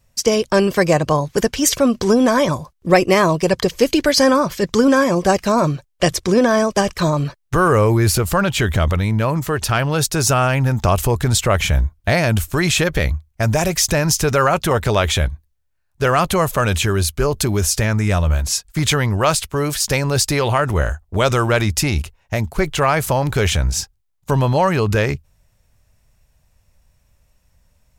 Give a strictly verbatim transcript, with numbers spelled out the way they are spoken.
Stay unforgettable with a piece from Blue Nile. Right now, get up to fifty percent off at Blue Nile dot com. That's Blue Nile dot com. Burrow is a furniture company known for timeless design and thoughtful construction, and free shipping, and that extends to their outdoor collection. Their outdoor furniture is built to withstand the elements, featuring rust-proof stainless steel hardware, weather-ready teak, and quick-dry foam cushions. For Memorial Day,